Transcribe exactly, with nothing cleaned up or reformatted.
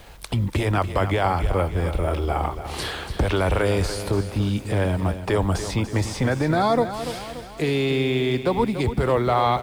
in piena bagarre per, la, per l'arresto di eh, Matteo Messina Denaro. E dopodiché però la,